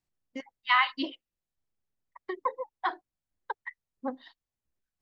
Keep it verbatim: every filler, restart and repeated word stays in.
压抑。